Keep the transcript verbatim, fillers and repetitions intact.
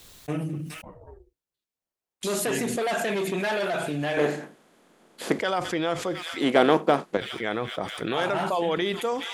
No sé sí. si fue la semifinal o la final. Sé que la final fue y ganó Casper, y ganó Casper. No Ajá, era el favorito. Sí.